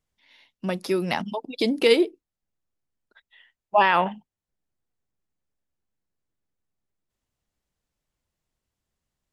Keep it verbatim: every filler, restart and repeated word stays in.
mà Trường nặng bốn mươi chín ký. Wow.